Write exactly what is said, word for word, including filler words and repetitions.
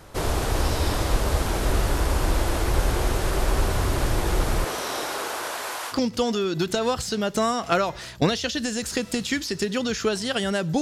Content de, de t'avoir ce matin. Alors, on a cherché des extraits de tes tubes, c'était dur de choisir, il y en a beaucoup.